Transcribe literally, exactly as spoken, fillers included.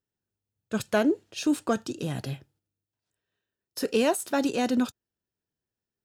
Doch dann schuf Gott die Erde. Zuerst war die Erde noch